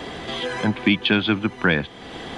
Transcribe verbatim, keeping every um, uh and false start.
and features of the press.